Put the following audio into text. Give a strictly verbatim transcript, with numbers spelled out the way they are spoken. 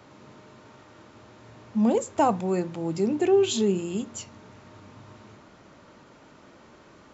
мы с тобой будем дружить